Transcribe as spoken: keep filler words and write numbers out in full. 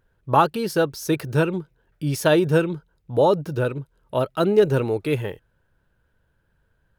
बाकी सब सिख धर्म, ईसाई धर्म, बौद्ध धर्म, और अन्य धर्मों के हैं